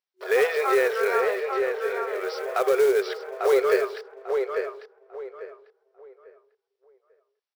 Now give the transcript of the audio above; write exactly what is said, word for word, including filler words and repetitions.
Ladies and gentlemen, it was Abalus Quintet. Quintet.